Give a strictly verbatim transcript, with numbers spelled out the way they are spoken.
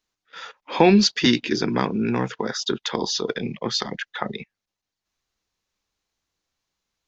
Holmes Peak is a mountain northwest of Tulsa in Osage County.